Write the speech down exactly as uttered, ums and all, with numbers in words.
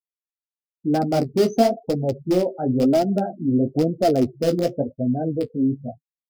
La marquesa conoció a Yolanda y le cuenta la historia personal de su hija.